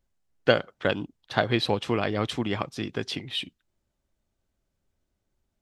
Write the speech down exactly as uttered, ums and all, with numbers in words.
的人才会说出来，要处理好自己的情绪。